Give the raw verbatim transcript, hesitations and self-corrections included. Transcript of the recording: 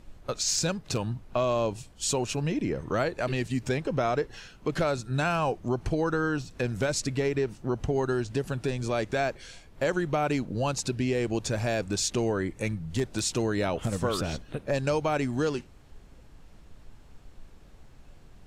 a symptom of social media, right? I mean, if you think about it, because now reporters, investigative reporters, different things like that, everybody wants to be able to have the story and get the story out one hundred percent first. And nobody really